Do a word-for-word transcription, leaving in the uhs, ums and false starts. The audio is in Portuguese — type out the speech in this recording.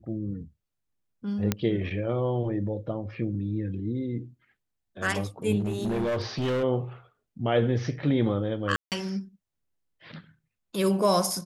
com Hum. requeijão e botar um filminho ali. É Ai, uma, que um delícia. negocinho mais nesse clima, né? Mas Eu gosto